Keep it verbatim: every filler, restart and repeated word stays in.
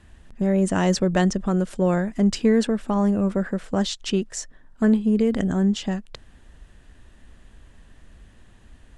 Mary's eyes were bent upon the floor, and tears were falling over her flushed cheeks, unheeded and unchecked.